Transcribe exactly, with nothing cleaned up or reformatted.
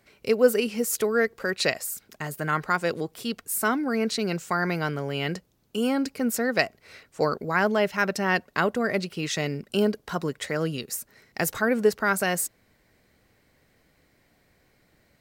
It was a historic purchase, as the nonprofit will keep some ranching and farming on the land and conserve it for wildlife habitat, outdoor education, and public trail use. As part of this process,